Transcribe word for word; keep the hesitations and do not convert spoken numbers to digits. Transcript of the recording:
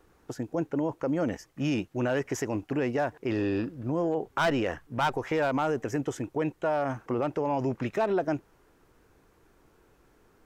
cincuenta nuevos camiones, y una vez que se construye ya el nuevo área va a acoger a más de trescientos cincuenta, por lo tanto vamos a duplicar la cantidad